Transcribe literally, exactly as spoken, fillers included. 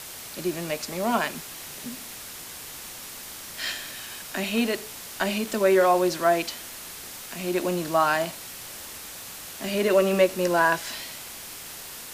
It even makes me rhyme. I hate it. I hate the way you're always right. I hate it when you lie. I hate it when you make me laugh.